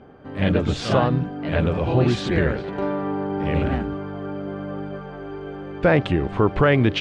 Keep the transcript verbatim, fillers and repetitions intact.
and of the Son, and of the Holy Spirit. Amen. Thank you for praying the